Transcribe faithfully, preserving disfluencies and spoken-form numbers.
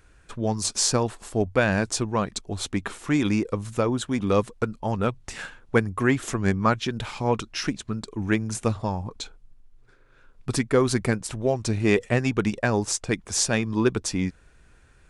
one's self forbear to write or speak freely of those we love and honour, when grief from imagined hard treatment wrings the heart. But it goes against one to hear anybody else take the same liberty.